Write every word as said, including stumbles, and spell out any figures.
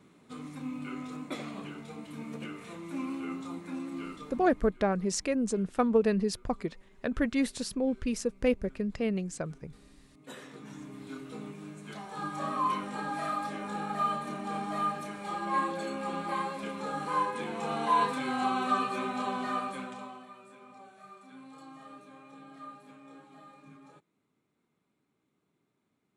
The boy put down his skins and fumbled in his pocket and produced a small piece of paper containing something.